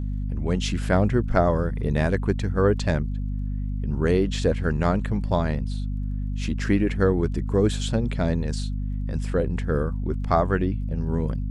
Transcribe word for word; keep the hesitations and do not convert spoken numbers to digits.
and when she found her power inadequate to her attempt, enraged at her non-compliance, she treated her with the grossest unkindness and threatened her with poverty and ruin.